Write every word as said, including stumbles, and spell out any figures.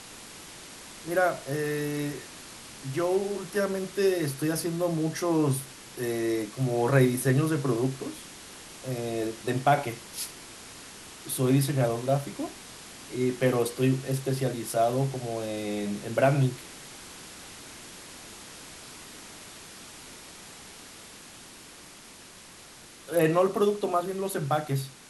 Mira, eh, yo últimamente estoy haciendo muchos eh, como rediseños de productos eh, de empaque. Soy diseñador gráfico, eh, pero estoy especializado como en, en branding. Eh, no el producto, más bien los empaques.